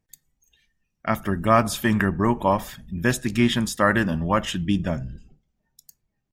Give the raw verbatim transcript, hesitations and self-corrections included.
After God's finger broke off, investigations started on what should be done.